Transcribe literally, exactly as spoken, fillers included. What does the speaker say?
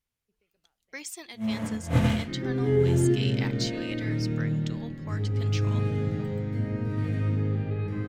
Recent advances in the internal wastegate actuators bring dual port control.